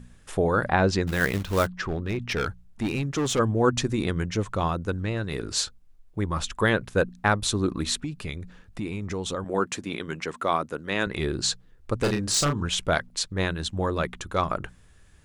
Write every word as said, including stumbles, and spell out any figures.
For, as in their intellectual nature, the angels are more to the image of God than man is, we must grant that, absolutely speaking, the angels are more to the image of God than man is, but that in some respects man is more like to God.